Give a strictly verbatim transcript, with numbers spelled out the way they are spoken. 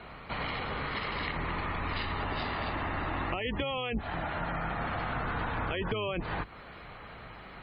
How you doing? How you doing?